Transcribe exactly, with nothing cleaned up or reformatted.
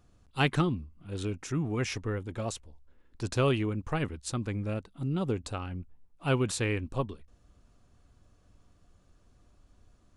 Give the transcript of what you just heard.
I come, as a true worshipper of the gospel, to tell you in private something that another time I would say in public.